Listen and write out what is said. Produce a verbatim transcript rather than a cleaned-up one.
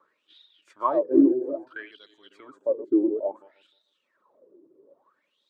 zwei Änderungsanträge der Koalitionsfraktion auch